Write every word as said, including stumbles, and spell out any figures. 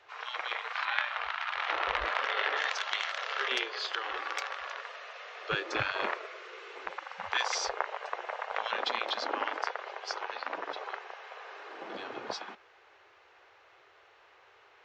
It ends up being pretty strong. But uh, this, I want to change as well to something. Yeah, let me see.